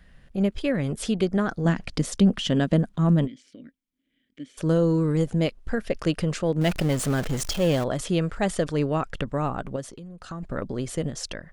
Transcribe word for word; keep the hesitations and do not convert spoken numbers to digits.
In appearance he did not lack distinction of an ominous sort. The slow, rhythmic, perfectly controlled mechanism of his tail as he impressively walked abroad was incomparably sinister.